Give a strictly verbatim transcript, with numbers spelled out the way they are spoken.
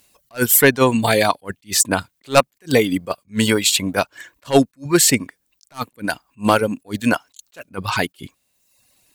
Alfredo Maya ꯑꯣꯔꯇꯤꯖꯅ ꯀ꯭ꯂꯕꯇ ꯂꯩꯔꯤꯕ ꯃꯤꯑꯣꯏꯁꯤꯡꯗ ꯊꯧꯄꯨꯕꯁꯤꯡ ꯇꯥꯛꯄꯅ ꯃꯔꯝ ꯑꯣꯏꯗꯨꯅ ꯆꯠꯅꯕ ꯍꯥꯏꯈꯤ꯫